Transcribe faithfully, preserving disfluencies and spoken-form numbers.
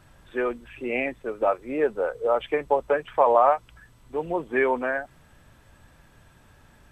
museu de ciências da vida, eu acho que é importante falar do museu, né?